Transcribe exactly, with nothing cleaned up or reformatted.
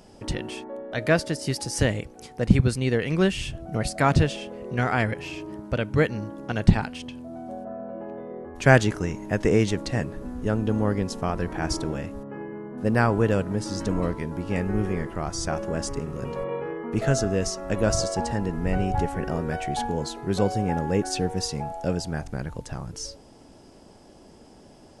heritage. Augustus used to say that he was neither English, nor Scottish, nor Irish, but a Briton unattached. Tragically, at the age of ten, young De Morgan's father passed away. The now widowed Missus De Morgan began moving across southwest England. Because of this, Augustus attended many different elementary schools, resulting in a late surfacing of his mathematical talents.